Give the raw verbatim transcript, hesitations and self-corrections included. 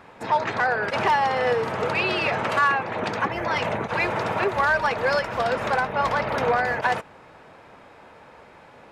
told her, because we have, I mean, like, we, we were, like, really close, but I felt like we weren't as